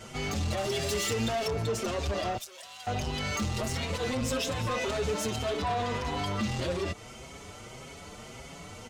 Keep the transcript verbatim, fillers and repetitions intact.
Er hebt die Stimme und das Laut von Art. Was geht dahin so schnell verbreitet sich beim Ort.